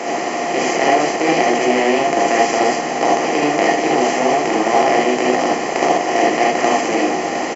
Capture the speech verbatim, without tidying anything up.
is aerospace engineering professors obtain their usual to moderate of an aircraft wing.